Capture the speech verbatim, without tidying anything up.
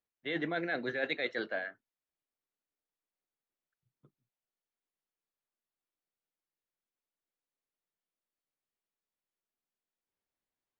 ये दिमाग ना गुजराती का ही चलता है।